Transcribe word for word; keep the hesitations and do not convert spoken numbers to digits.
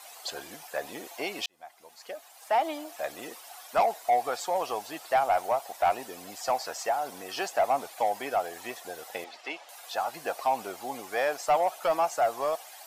Salut. Salut. Et j'ai Marc-Claude Duquette. Salut. Salut. Donc, on reçoit aujourd'hui Pierre Lavoie pour parler d'une mission sociale, mais juste avant de tomber dans le vif de notre invité, j'ai envie de prendre de vos nouvelles, savoir comment ça va,